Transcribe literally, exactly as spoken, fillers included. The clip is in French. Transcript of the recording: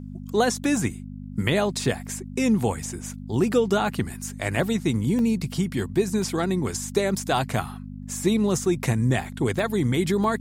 less busy. Mail checks, invoices, legal documents, and everything you need to keep your business running with Stamps dot com. Seamlessly connect with every major market